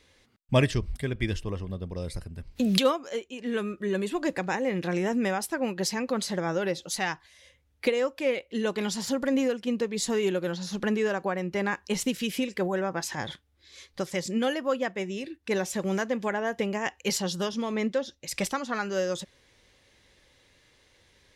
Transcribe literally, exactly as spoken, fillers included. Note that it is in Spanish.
Marichu, ¿qué le pides tú a la segunda temporada de esta gente? Yo, eh, lo, lo mismo que Cabal, en realidad me basta con que sean conservadores. O sea, creo que lo que nos ha sorprendido el quinto episodio y lo que nos ha sorprendido la cuarentena es difícil que vuelva a pasar. Entonces, no le voy a pedir que la segunda temporada tenga esos dos momentos. Es que estamos hablando de dos...